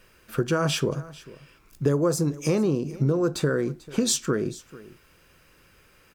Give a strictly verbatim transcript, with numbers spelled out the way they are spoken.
for Joshua. There wasn't any military history